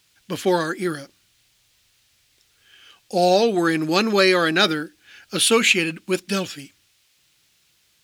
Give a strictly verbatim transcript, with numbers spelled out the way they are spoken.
before our era. All were in one way or another associated with Delphi.